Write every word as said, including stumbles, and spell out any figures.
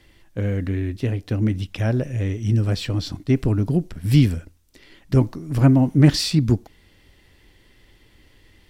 euh, le directeur médical et innovation en santé pour le groupe Vive. Donc vraiment, merci beaucoup.